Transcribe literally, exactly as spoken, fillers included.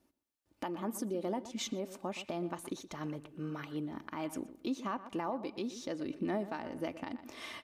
dann kannst du dir relativ schnell vorstellen, was ich damit meine. Also ich habe, glaube ich, also ich, ne, ich war sehr klein,